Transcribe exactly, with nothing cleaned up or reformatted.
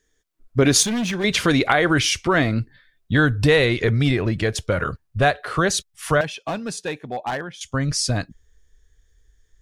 But as soon as you reach for the Irish Spring, your day immediately gets better. That crisp, fresh, unmistakable Irish Spring scent